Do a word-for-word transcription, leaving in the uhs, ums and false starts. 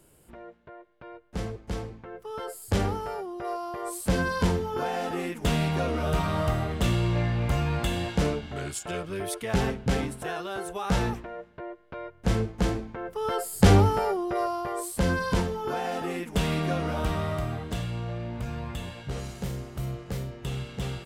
Mister Blue Sky, please tell us why. For so long, so long, where did we go wrong?